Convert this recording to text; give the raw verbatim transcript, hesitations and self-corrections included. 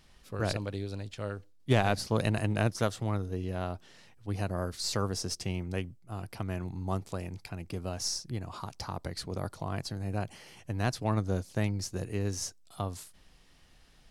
for right. somebody who's an H R. Yeah, absolutely. And and that's that's one of the uh, we had our services team. They uh, come in monthly and kind of give us, you know, hot topics with our clients and everything like that. And that's one of the things that is of